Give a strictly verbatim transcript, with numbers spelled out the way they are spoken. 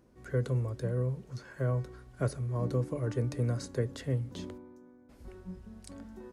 Puerto Madero was hailed as a model for Argentina's state change.